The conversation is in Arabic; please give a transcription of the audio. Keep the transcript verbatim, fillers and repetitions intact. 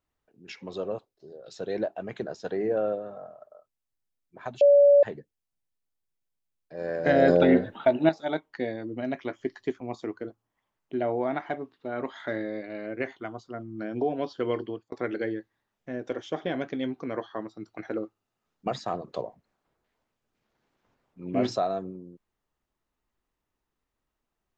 مش مزارات اثريه، لا اماكن اثريه محدش حاجه. آه طيب خليني اسالك، آه، بما انك لفيت كتير في مصر وكده، لو انا حابب اروح آه، رحله مثلا جوه مصر برضو الفتره اللي جايه، آه، ترشح لي اماكن ايه ممكن اروحها مثلا تكون حلوه؟ مرسى علم طبعا. مم. مرسى علم